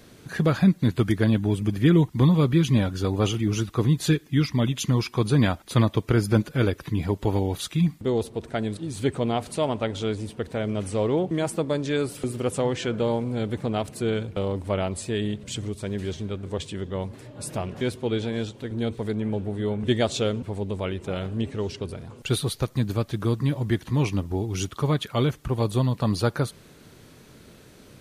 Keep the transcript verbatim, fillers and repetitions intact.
Chyba chętnych do biegania było zbyt wielu, bo nowa bieżnia, jak zauważyli użytkownicy, już ma liczne uszkodzenia. Co na to prezydent elekt Michał Powałowski? Było spotkanie z wykonawcą, a także z inspektorem nadzoru. Miasto będzie zwracało się do wykonawcy o gwarancję i przywrócenie bieżni do właściwego stanu. Jest podejrzenie, że w nieodpowiednim obuwiu biegacze powodowali te mikrouszkodzenia. Przez ostatnie dwa tygodnie obiekt można było użytkować, ale wprowadzono tam zakaz